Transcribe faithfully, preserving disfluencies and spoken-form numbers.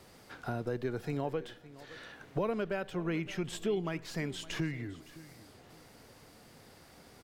Uh, they did a thing of it. What I'm about to read should still make sense to you.